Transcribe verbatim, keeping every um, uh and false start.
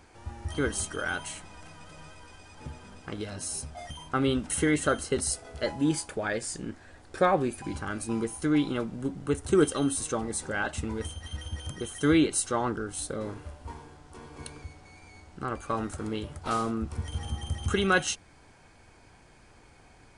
Give it a scratch, I guess. I mean, Fury Stripes hits at least twice, and probably three times, and with three, you know, w with two it's almost as strong as scratch, and with with three it's stronger, so not a problem for me. Um, pretty much